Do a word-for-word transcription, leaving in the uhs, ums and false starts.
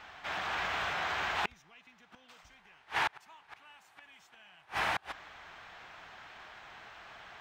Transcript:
He's waiting to pull the trigger. Top class finish there.